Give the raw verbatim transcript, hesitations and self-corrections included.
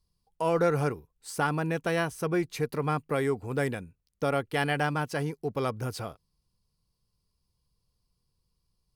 अर्डरहरू सामान्यतया सबै क्षेत्रमा प्रयोग हुँदैनन् तर क्यानाडामा चाहिँ उपलब्ध छ।